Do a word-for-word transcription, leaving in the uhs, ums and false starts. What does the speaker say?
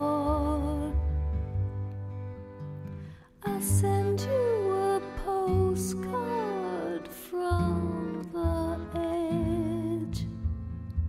I'll send you a postcard from the edge.